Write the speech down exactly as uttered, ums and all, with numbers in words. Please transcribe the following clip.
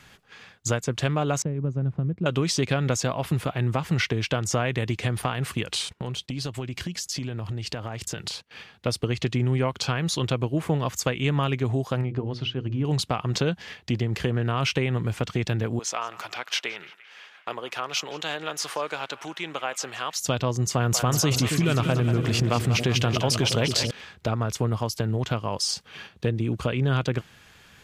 Seit September lasse er über seine Vermittler durchsickern, dass er offen für einen Waffenstillstand sei, der die Kämpfer einfriert. Und dies, obwohl die Kriegsziele noch nicht erreicht sind. Das berichtet die New York Times unter Berufung auf zwei ehemalige hochrangige russische Regierungsbeamte, die dem Kreml nahestehen und mit Vertretern der U S A in Kontakt stehen. Amerikanischen Unterhändlern zufolge hatte Putin bereits im Herbst zweitausendzweiundzwanzig die Fühler nach einem möglichen Waffenstillstand ausgestreckt, damals wohl noch aus der Not heraus. Denn die Ukraine hatte